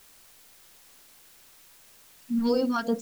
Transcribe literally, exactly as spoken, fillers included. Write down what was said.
वो भी बहुत